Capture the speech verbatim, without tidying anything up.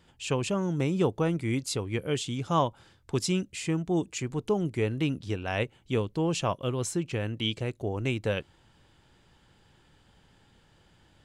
手上没有关于九月二十一号普京宣布局部动员令以来有多少俄罗斯人离开国内的